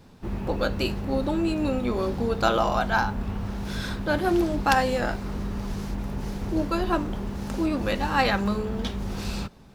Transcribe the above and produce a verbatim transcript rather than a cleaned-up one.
ปกติกูต้องมีมึงอยู่กับกูตลอดอะแล้วถ้ามึงไปอะกูก็ทำกูอยู่ไม่ได้อะมึง